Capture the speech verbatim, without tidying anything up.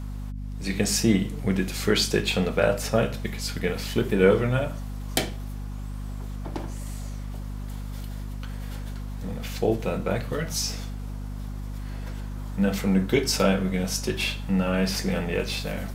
As you can see, we did the first stitch on the bad side because we're going to flip it over now. I'm going to fold that backwards. And then from the good side we're going to stitch nicely on the edge there.